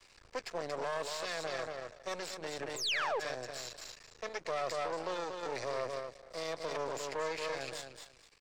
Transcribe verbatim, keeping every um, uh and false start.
between a lost sinner and his need of repentance. In the Gospel of Luke, we have ample illustrations